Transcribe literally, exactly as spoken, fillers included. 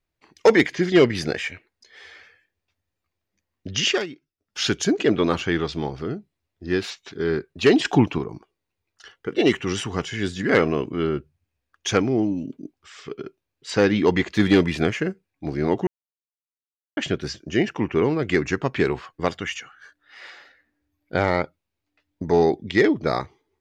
Obiektywnie o biznesie. Dzisiaj przyczynkiem do naszej rozmowy jest Dzień z kulturą. Pewnie niektórzy słuchacze się zdziwiają, no, czemu w serii Obiektywnie o biznesie mówimy o kulturze. Właśnie, to jest Dzień z kulturą na giełdzie papierów wartościowych. Bo giełda